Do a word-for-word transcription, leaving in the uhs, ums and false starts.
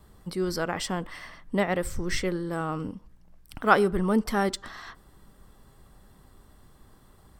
يوزر عشان نعرف وش رأيه بالمنتج.